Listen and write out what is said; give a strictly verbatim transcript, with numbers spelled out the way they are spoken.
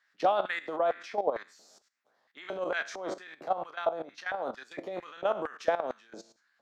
John made the right choice. Even though that choice didn't come without any challenges, it came with a number of challenges.